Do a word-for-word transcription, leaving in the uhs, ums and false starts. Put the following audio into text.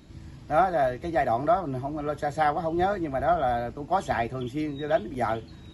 Đó là cái giai đoạn đó mình không lo xa xa quá không nhớ, nhưng mà đó là tôi có xài thường xuyên cho đến bây giờ.